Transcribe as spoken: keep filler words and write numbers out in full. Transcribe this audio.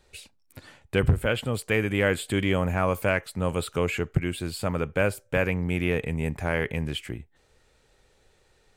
Their professional state-of-the-art studio in Halifax, Nova Scotia produces some of the best betting media in the entire industry.